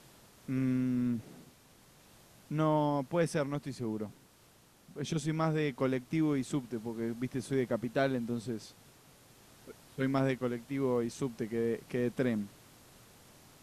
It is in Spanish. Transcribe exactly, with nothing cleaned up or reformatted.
Mm, no, puede ser, no estoy seguro. Yo soy más de colectivo y subte, porque, viste, soy de capital, entonces soy más de colectivo y subte que de, que de tren.